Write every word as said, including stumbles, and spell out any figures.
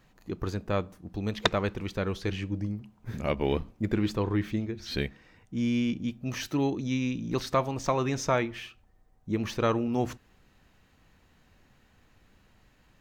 apresentado, pelo menos quem estava a entrevistar era o Sérgio Godinho. Ah, boa. Entrevista ao Rui Fingers. Sim. E, e mostrou, e, e eles estavam na sala de ensaios e a mostrar um novo